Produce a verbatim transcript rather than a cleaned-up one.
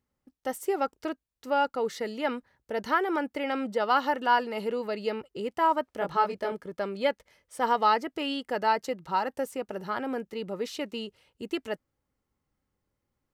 तस्य वक्तृत्वकौशल्यं प्रधानमन्त्रिणं जवाहरलाल् नेहरूवर्यम् एतावत् प्रभावितं कृतं यत् सः वाजपेयी कदाचित् भारतस्य प्रधानमन्त्री भविष्यति इति प्रत्याशाम् अकरोत्।